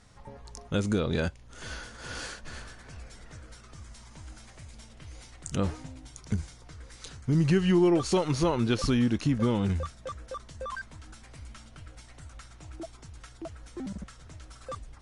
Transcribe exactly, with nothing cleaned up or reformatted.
Let's go, yeah. Oh. Let me give you a little something something just so you to keep going.